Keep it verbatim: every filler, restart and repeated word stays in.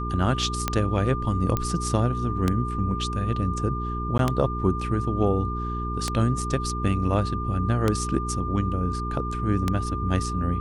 An arched stairway upon the opposite side of the room from which they had entered wound upward through the wall, the stone steps being lighted by narrow slits of windows cut through the massive masonry.